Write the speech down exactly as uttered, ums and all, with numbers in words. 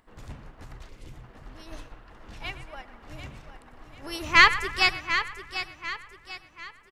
We have to get, have to get, have to get, have to